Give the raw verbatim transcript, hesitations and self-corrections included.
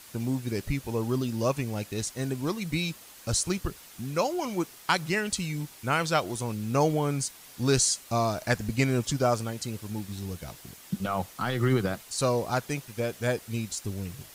the movie that people are really loving like this, and to really be a sleeper. No one would, I guarantee you, Knives Out was on no one's list uh, at the beginning of two thousand nineteen for movies to look out for. No, I agree with that. So I think that that needs to win.